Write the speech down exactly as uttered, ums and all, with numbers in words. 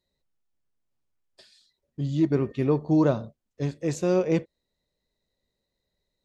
Oye, pero qué locura. Es- eso es